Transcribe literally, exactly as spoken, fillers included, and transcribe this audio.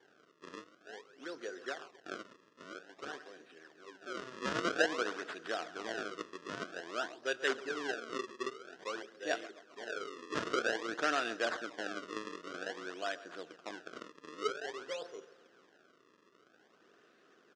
You'll get a job. Franklin said, everybody gets a job. They don't, right. But they do. They, yeah. The return on investment over your life is over twenty percent.